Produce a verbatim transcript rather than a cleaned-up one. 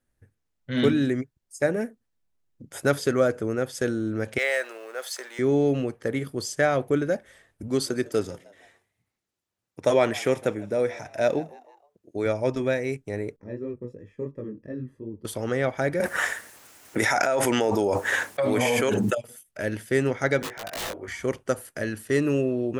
امم. كل مئة سنة في نفس الوقت ونفس المكان ونفس اليوم والتاريخ والساعة وكل ده، الجثة دي بتظهر. وطبعا الشرطة بيبدأوا يحققوا ويقعدوا بقى ايه، يعني عايز اقول لك مثلا الشرطة من ألف وتسعمية وحاجة بيحققوا في الموضوع، يا نهار ابيض. والشرطة في ألفين وحاجة بيحققوا، والشرطة في ألفين